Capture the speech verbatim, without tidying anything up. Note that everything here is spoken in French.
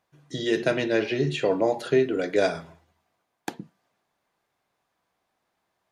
Y est aménagé sur l'entrée de la gare.